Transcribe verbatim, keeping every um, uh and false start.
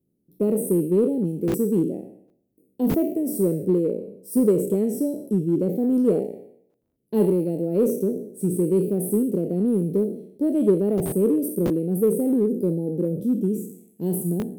perseveramente su vida. Afectan su empleo, su descanso y vida familiar. Agregado a esto, si se deja sin tratamiento, puede llevar a serios problemas de salud como bronquitis, asma,